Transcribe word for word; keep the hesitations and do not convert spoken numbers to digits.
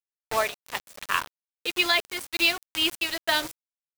rewarding test to have. If you like this video, please give it a thumbs